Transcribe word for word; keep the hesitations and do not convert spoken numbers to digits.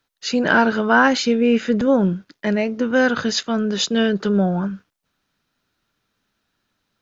Syn argewaasje wie ferdwûn en ek de wurgers fan de sneontemoarn.